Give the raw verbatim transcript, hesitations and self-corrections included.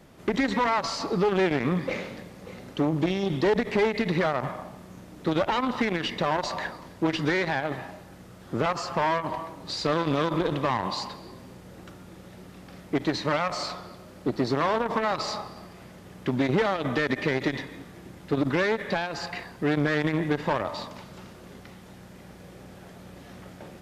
It is for us, the living, to be dedicated here to the unfinished task which they have thus far so nobly advanced. It is for us, it is rather for us to be here dedicated to the great task remaining before us.